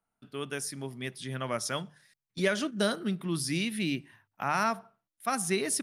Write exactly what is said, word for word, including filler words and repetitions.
todo esse movimento de renovação e ajudando, inclusive, a fazer esse